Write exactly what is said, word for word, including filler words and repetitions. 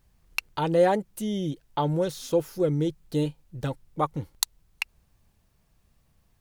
Anayanti amoi sɔfuɛ mekɛ dan kpaku.